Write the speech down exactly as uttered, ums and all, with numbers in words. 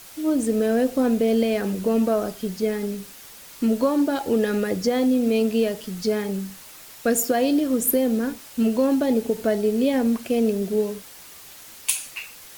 Zimewekwa mbele ya mgomba wa kijani. Mgomba una majani mengi ya kijani. Waswahili husema, mgomba ni kupalilia mke ni nguo.